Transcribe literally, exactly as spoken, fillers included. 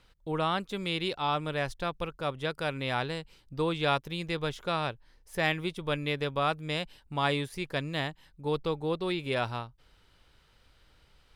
उड़ान च मेरी आर्मरैस्टा पर कब्जा करने आह्‌ले दो यात्रियें दे बश्कार सैंडविच बनने दे बाद में मायूसी कन्नै गोतोगोत होई गेआ हा।